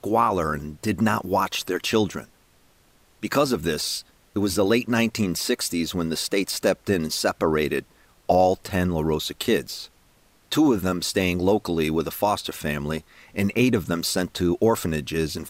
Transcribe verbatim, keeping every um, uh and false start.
squalor and did not watch their children. Because of this, it was the late nineteen sixties when the state stepped in and separated all ten La Rosa kids, two of them staying locally with a foster family and eight of them sent to orphanages and